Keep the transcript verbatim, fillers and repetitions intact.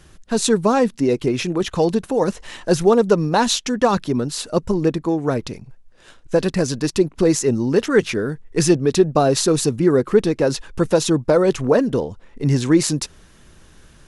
has survived the occasion which called it forth as one of the master documents of political writing. That it has a distinct place in literature is admitted by so severe a critic as Professor Barrett Wendell in his recent